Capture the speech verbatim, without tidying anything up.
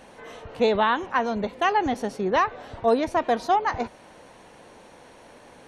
que van a donde está la necesidad. Hoy esa persona es